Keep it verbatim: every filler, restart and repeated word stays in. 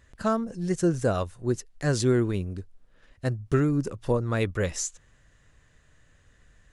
Come, little dove with azure wing, and brood upon my breast.